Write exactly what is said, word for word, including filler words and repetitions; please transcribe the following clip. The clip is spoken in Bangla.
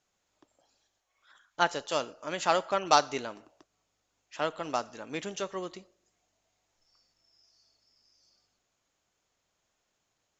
আচ্ছা চল, আমি শাহরুখ খান বাদ দিলাম, শাহরুখ খান বাদ দিলাম, মিঠুন চক্রবর্তী।